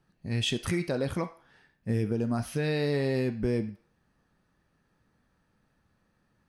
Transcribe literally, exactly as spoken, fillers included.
שהתחיל להתהלך לו, ולמעשה ב...